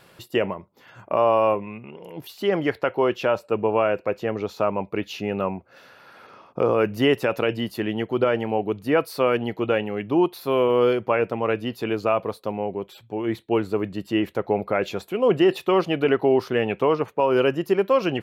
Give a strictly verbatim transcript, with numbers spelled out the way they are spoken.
система. В семьях такое часто бывает по тем же самым причинам. Дети от родителей никуда не могут деться, никуда не уйдут, поэтому родители запросто могут использовать детей в таком качестве. Ну, дети тоже недалеко ушли, они тоже вполне, родители тоже не